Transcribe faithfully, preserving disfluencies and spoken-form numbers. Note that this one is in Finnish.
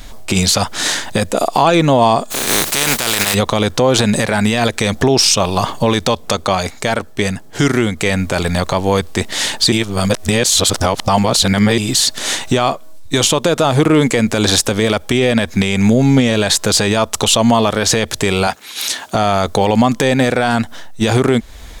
kiinsa. Että ainoa kentällinen, joka oli toisen erän jälkeen plussalla, oli totta kai Kärppien Hyryn kentällinen, joka voitti ja jos otetaan Hyryn kentällisestä vielä pienet, niin mun mielestä se jatko samalla reseptillä ää, kolmanteen erään ja Hyryn